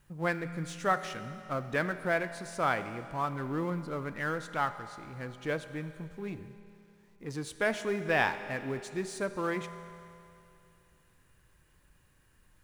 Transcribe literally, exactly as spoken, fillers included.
When the construction of democratic society upon the ruins of an aristocracy has just been completed, is especially that at which this separation